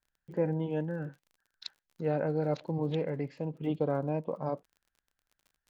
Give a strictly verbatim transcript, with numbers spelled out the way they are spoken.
करनी है ना यार। अगर आपको मुझे एडिक्शन फ्री कराना है तो आप